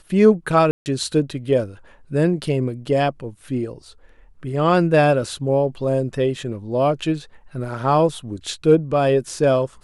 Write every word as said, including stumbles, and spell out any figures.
Few cottages stood together. Then came a gap of fields. Beyond that a small plantation of larches and a house which stood by itself